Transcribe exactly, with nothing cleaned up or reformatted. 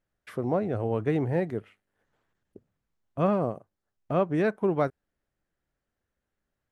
مش في المية، هو جاي مهاجر. اه اه بياكل وبعد